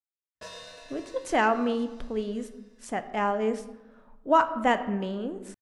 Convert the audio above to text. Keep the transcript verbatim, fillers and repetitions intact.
"Would you tell me, please," said Alice, "what that means?"